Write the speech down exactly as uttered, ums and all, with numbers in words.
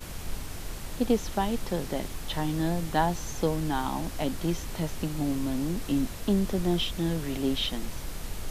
It is vital that China does so now at this testing moment in international relations.